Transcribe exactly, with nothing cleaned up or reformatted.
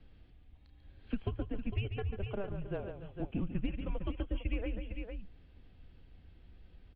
في السلطة التنفيذية تاخذ قرار بزاف، وكذلك المسلطة التشريعية.